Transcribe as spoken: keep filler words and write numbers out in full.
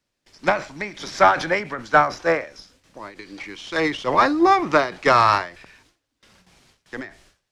Not for me, it's for Sergeant Abrams downstairs. Why didn't you say so? I love that guy. Come here.